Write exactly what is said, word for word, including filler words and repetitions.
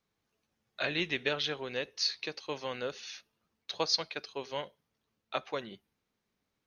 Allée des Bergeronnettes, quatre-vingt-neuf, trois cent quatre-vingts Appoigny